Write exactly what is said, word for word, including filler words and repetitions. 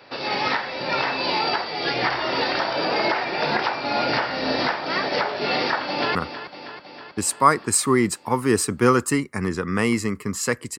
Despite the Swede's obvious ability and his amazing consecutive